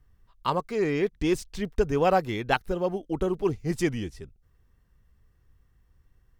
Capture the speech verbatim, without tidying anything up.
আমাকে টেস্ট স্ট্রিপটা দেওয়ার আগে ডাক্তারবাবু ওটার ওপর হেঁচে দিয়েছেন।